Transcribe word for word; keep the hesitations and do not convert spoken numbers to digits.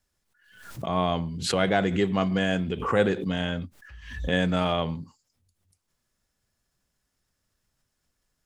Um, so I got to give my man the credit, man. And um,